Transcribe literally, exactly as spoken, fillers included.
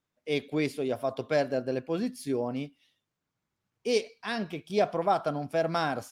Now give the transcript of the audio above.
e questo gli ha fatto perdere delle posizioni, e anche chi ha provato a non fermarsi